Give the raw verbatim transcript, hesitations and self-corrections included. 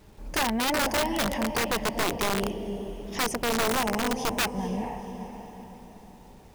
ก่อนหน้านี้ก็ยังเห็นทำตัวปกติดีใครจะไปรู้หรอว่าเราคิดแบบนั้น